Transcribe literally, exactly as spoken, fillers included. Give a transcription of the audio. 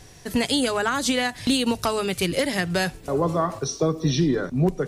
الاستثنائية والعاجلة لمقاومة الإرهاب. وضع استراتيجية متكاملة